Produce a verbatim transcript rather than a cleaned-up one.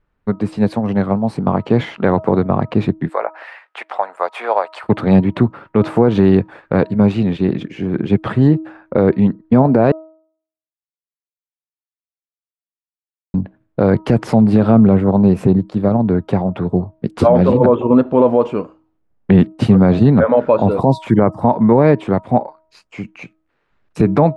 Notre destination, généralement, c'est Marrakech, l'aéroport de Marrakech et puis voilà. Tu prends une voiture, heu, qui coûte rien du tout. L'autre fois, j'ai, heu, imagine, j'ai je j'ai pris, heu, une Hyundai heu, quatre cent dirhams la journée, c'est l'équivalent de quarante euros. Mais tu quarante euros la journée pour la voiture. Mais tu Ouais, c'est imagines, vraiment pas en cher. France, tu la prends, bah, ouais, tu la prends, tu tu c'est dans